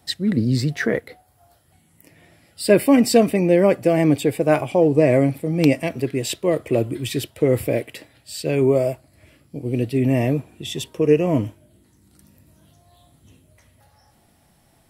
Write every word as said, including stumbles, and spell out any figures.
It's a really easy trick. So find something the right diameter for that hole there, and for me it happened to be a spark plug that was just perfect. So uh, what we're going to do now is just put it on.